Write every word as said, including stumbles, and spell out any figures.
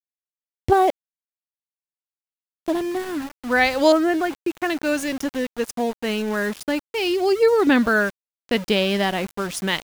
But, but I'm not. Right. Well, and then like she kind of goes into the, this whole thing where she's like, hey, well, you remember the day that I first met